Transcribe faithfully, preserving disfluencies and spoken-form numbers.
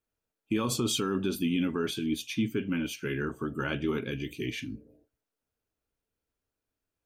He also served as the university's chief administrator for graduate education.